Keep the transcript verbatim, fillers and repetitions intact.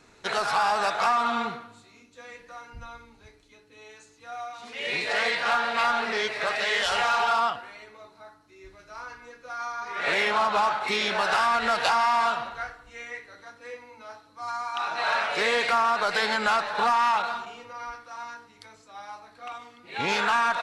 भक्ति बदान्यता एकागतिं नत्वा हीनाताधिक